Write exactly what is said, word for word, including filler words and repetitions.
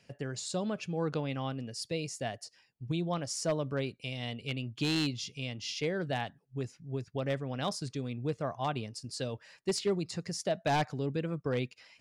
There is so much more going on in the space that we want to celebrate and, and engage and share that with, with what everyone else is doing with our audience. And so this year we took a step back, a little bit of a break,